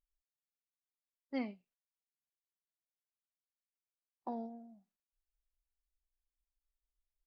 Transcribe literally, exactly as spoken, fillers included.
네. 어.